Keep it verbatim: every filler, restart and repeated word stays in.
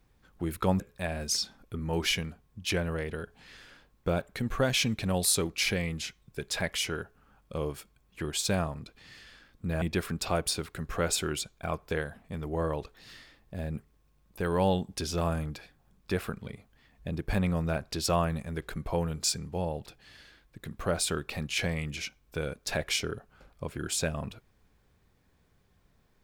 We've gone as a motion generator, but compression can also change the texture of your sound. Now, many different types of compressors out there in the world, and they're all designed differently. And depending on that design and the components involved, the compressor can change the texture of your sound.